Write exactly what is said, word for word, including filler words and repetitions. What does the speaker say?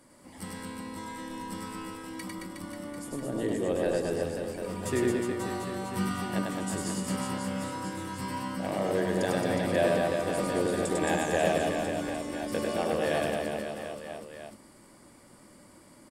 This one's unusual. It has, has, has two entrances. Now we're down to the dad. This one goes into an ass dad. But it's not really a